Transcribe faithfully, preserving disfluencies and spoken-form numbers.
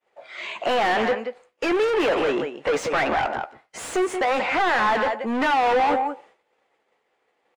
And immediately they sprang up, since they had no